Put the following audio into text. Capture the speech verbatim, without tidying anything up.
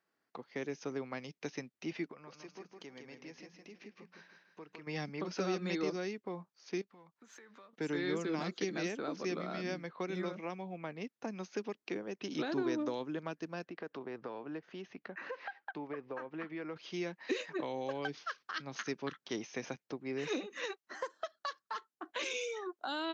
coger eso de humanista científico. No sé por qué me metí a científico, porque mis amigos se habían metido ahí, po. Sí, po. Sí, po. Pero sí, yo nada que ver, po, si a mí me iba mejor en los ramos humanistas, no sé por qué me metí. Claro. Y tuve doble matemática, tuve doble física, tuve doble biología. Oh, no sé por qué hice esa estupidez. Ah.